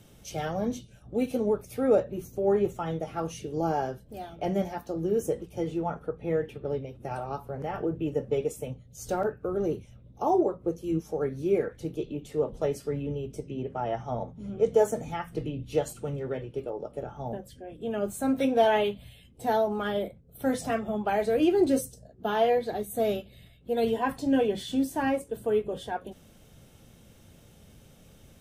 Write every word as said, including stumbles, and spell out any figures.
challenge, we can work through it before you find the house you love, yeah. and then have to lose it because you aren't prepared to really make that offer. And that would be the biggest thing. Start early. I'll work with you for a year to get you to a place where you need to be to buy a home. Mm-hmm. It doesn't have to be just when you're ready to go look at a home. That's great. You know, it's something that I tell my first-time home buyers, or even just buyers. I say, you know, you have to know your shoe size before you go shopping.